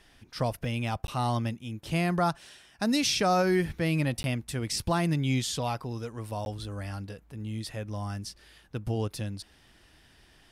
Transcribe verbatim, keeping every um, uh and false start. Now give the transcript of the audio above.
Trough being our parliament in Canberra, and this show being an attempt to explain the news cycle that revolves around it, the news headlines, the bulletins.